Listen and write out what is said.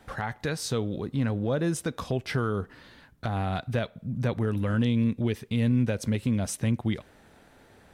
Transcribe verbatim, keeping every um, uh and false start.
practice. So, you know, what is the culture uh, that that we're learning within that's making us think we